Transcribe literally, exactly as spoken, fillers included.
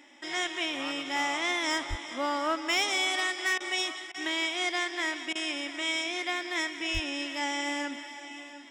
नबी है वो मेरा नबी, मेरा नबी, मेरा नबी है।